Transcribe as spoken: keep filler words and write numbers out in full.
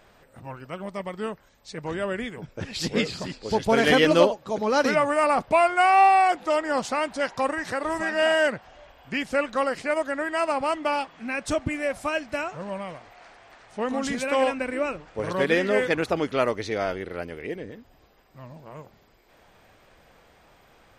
Porque tal como está el partido, se podía haber ido. Sí, pues, sí. Pues pues por ejemplo, leyendo... como, como Lari. Cuidado, cuidado la espalda. Antonio Sánchez, corrige Rüdiger. Dice el colegiado que no hay nada, banda. Nacho pide falta. No hubo nada. Fue muy listo. Que eran derribados. Pues estoy Rodríguez... leyendo que no está muy claro que siga Aguirre el año que viene, ¿eh? No, no, claro.